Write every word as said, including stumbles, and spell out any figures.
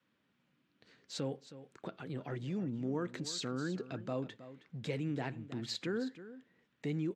So, you know, are you more concerned about getting that booster than you